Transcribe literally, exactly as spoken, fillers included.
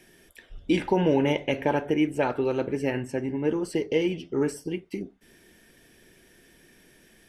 Il comune è caratterizzato dalla presenza di numerose age-restricted